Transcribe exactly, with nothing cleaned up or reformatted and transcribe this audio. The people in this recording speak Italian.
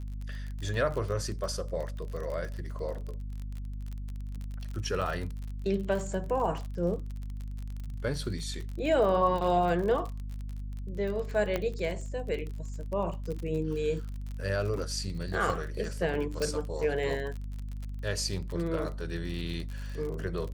Bisognerà portarsi il passaporto però, eh, ti ricordo. Tu ce l'hai? Il passaporto? Penso di sì. Io no, devo fare richiesta per il passaporto, quindi... Eh, allora sì, meglio ah, fare richiesta per il passaporto. Questa è un'informazione... Eh sì, importante, mm. devi, mm. credo,